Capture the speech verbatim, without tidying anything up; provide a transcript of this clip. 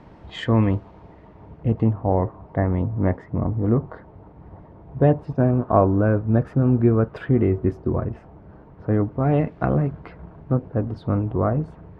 Show me eighteen hour timing maximum. You look battery time alive maximum give a three days this device. So you buy I like not that this one device